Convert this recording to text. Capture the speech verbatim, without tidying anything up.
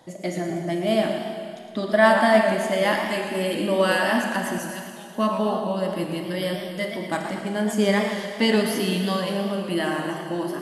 Esa no es la idea. Tú trata de que sea, de que lo hagas así poco a poco, dependiendo ya de tu parte financiera, pero sí no dejes olvidar las cosas.